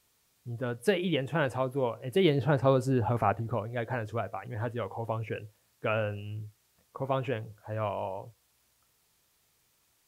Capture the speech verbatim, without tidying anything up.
你的这一连串的操作，哎，这一连串的操作是合法 T-code， 应该看得出来吧？因为它只有 call function 跟 call function 还有